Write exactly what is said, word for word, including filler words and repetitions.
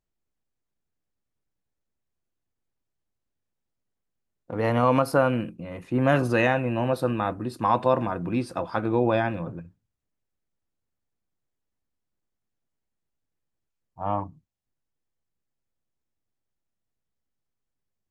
طب يعني هو مثلا يعني في مغزى يعني ان هو مثلا مع البوليس معاه طار مع البوليس او حاجه جوه يعني ولا ايه؟ اه.